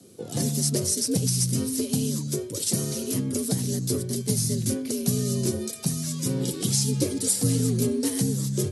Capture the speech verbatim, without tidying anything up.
Tantas veces me hiciste el feo, pues yo quería probar la torta antes del recreo. Y mis intentos fueron en vano.